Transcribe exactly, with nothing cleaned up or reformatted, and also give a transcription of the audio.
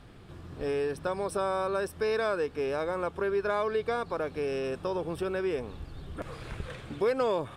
Eh, estamos a la espera de que hagan la prueba hidráulica para que todo funcione bien. Bueno,